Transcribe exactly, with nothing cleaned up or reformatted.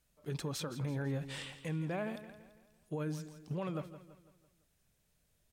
into a certain area. And that was one of the